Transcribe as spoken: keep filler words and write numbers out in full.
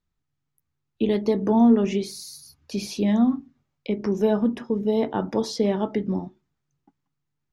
Il était bon logisticien et pouvait retrouver à bosser rapidement.